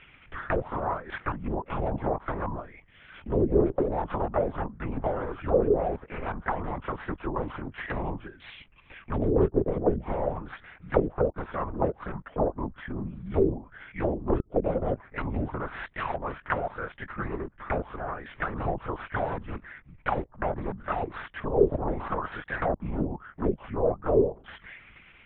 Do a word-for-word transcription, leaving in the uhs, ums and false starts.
to Christ, to you and your family. May your financial blessing be there as your wealth and financial situation changes. May you work with every hands. You focus on what's important to you. You'll work together and use an established process to create a personalized financial strategy backed by the advice to over resources to help you reach your goals.